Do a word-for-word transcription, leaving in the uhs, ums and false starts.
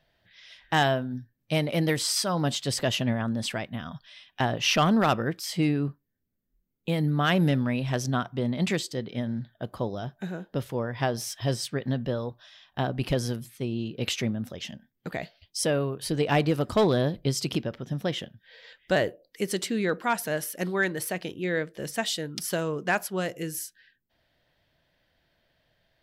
Um, and, and there's so much discussion around this right now. Uh, Sean Roberts, who in my memory has not been interested in a COLA uh-huh. before, has, has written a bill uh, because of the extreme inflation. Okay. So, so the idea of a COLA is to keep up with inflation. But it's a two-year process, and we're in the second year of the session. So that's what is